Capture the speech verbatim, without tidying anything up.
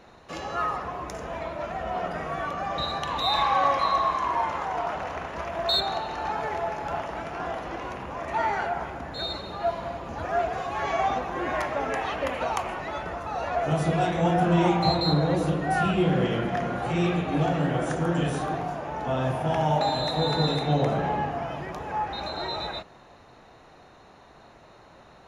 Crossing back at one thirty-eight, Parker Wilson, T area, Cade Leonard of Sturgis by fall at four forty-four.